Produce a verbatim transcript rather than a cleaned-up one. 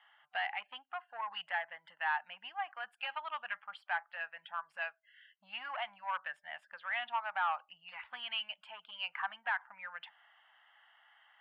But I think before we dive into that, maybe like let's give a little bit of perspective in terms of you and your business, because we're going to talk about you yeah. planning, taking, and coming back from your maternity.